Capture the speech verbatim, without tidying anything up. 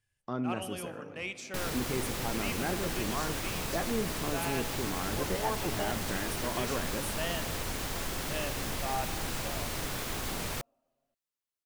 unnecessarily. Not only over nature, in the case of Padma medical tumors, that means causing a tumor that they actually have giant cell arteritis.